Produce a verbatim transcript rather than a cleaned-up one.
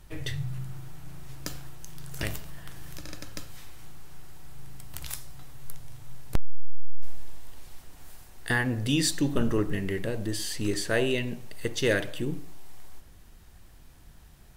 right? Fine. And these two control plane data, this C S I and H A R Q,